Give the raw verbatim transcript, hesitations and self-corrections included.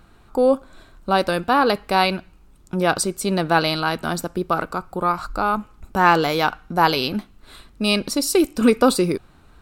laitoin päällekkäin ja sitten sinne väliin laitoin sitä piparkakkurahkaa päälle ja väliin. Niin siis siitä tuli tosi hyvä.